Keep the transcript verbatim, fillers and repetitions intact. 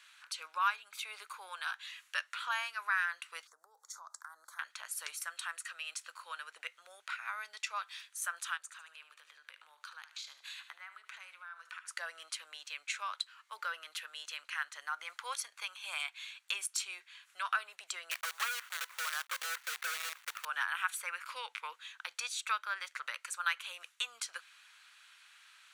to riding through the corner, but playing around with the walk, trot and canter. So sometimes coming into the corner with a bit more power in the trot, sometimes coming in with a little bit more collection. And then we played around with perhaps going into a medium trot or going into a medium canter. Now the important thing here is to not only be doing it away from the corner, but also going into the corner. And I have to say with Corporal, I did struggle a little bit because when I came into the